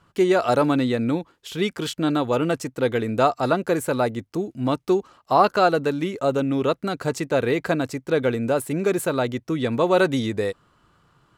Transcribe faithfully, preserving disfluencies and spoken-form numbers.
ಆಕೆಯ ಅರಮನೆಯನ್ನು ಶ್ರೀಕೃಷ್ಣನ ವರ್ಣಚಿತ್ರಗಳಿಂದ ಅಲಂಕರಿಸಲಾಗಿತ್ತು ಮತ್ತು ಆ ಕಾಲದಲ್ಲಿ ಅದನ್ನು ರತ್ನಖಚಿತ ರೇಖನ ಚಿತ್ರಗಳಿಂದ ಸಿಂಗರಿಸಲಾಗಿತ್ತು ಎಂಬ ವರದಿಯಿದೆ.